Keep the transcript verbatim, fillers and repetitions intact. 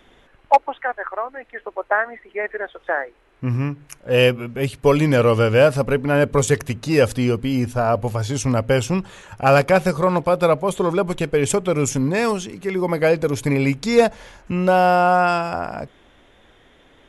όπως κάθε χρόνο εκεί στο ποτάμι, στη γέφυρα Σοτσάι. Mm-hmm. Ε, έχει πολύ νερό βέβαια, θα πρέπει να είναι προσεκτικοί αυτοί οι οποίοι θα αποφασίσουν να πέσουν, αλλά κάθε χρόνο, Πάτερ Απόστολο, βλέπω και περισσότερους νέους ή και λίγο μεγαλύτερους στην ηλικία να